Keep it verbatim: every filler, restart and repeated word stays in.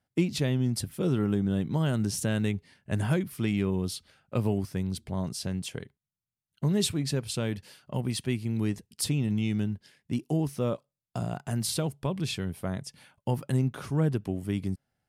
each aiming to further illuminate my understanding and hopefully yours of all things plant-centric. On this week's episode, I'll be speaking with Tina Newman, the author uh, and self-publisher, in fact, of an incredible vegan